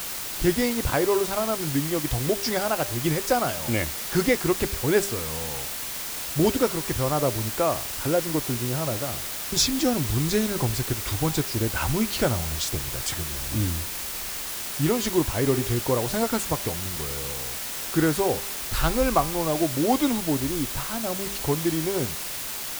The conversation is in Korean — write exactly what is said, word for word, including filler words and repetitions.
개개인이 바이럴로 살아남는 능력이 덕목 중에 하나가 되긴 했잖아요. 네. 그게 그렇게 변했어요. 모두가 그렇게 변하다 보니까 달라진 것들 중에 하나가 심지어는 문재인을 검색해도 두 번째 줄에 나무위키가 나오는 시대입니다. 지금은. 음. 이런 식으로 바이럴이 될 거라고 생각할 수밖에 없는 거예요. 그래서 당을 막론하고 모든 후보들이 다 나무위키 건드리는